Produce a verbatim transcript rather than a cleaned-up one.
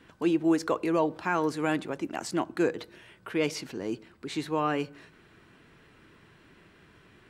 or you've always got your old pals around you. I think that's not good creatively, which is why